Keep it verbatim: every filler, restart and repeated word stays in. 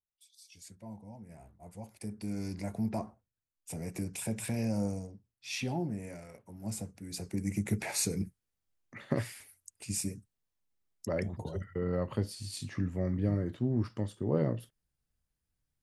Je sais pas encore, mais à, à voir peut-être euh, de la compta. Ça va être très très euh, chiant, mais euh, au moins ça peut ça peut aider quelques personnes. Qui sait? Bah Donc écoute, ouais. euh, après, si, si tu le vends bien et tout, je pense que ouais, hein,